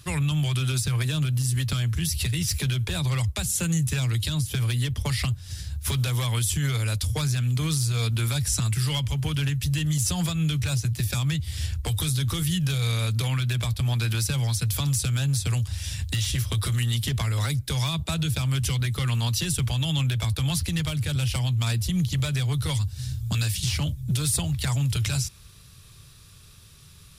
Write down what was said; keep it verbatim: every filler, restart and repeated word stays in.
Pour le nombre de Deux-Sévriens de dix-huit ans et plus qui risquent de perdre leur passe sanitaire le quinze février prochain, faute d'avoir reçu la troisième dose de vaccin. Toujours à propos de l'épidémie, cent vingt-deux classes étaient fermées pour cause de Covid dans le département des Deux-Sèvres en cette fin de semaine, selon les chiffres communiqués par le rectorat. Pas de fermeture d'école en entier, cependant, dans le département, ce qui n'est pas le cas de la Charente-Maritime, qui bat des records en affichant deux cent quarante classes.